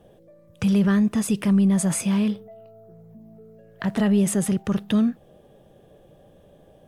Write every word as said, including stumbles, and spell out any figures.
Te levantas y caminas hacia él. Atraviesas el portón